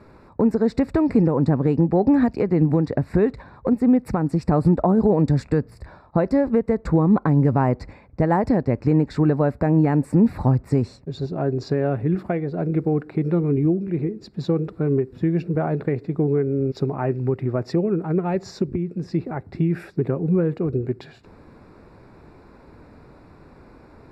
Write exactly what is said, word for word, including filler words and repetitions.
Unsere Stiftung Kinder unterm Regenbogen hat ihr den Wunsch erfüllt und sie mit zwanzigtausend Euro unterstützt. Heute wird der Turm eingeweiht. Der Leiter der Klinikschule, Wolfgang Janssen, freut sich. Es ist ein sehr hilfreiches Angebot, Kindern und Jugendlichen insbesondere mit psychischen Beeinträchtigungen zum einen Motivation und Anreiz zu bieten, sich aktiv mit der Umwelt und mit